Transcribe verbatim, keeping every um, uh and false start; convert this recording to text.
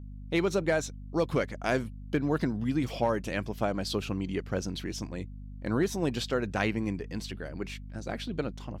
Hey, what's up, guys? Real quick, I've been working really hard to amplify my social media presence recently, and recently just started diving into Instagram, which has actually been a ton of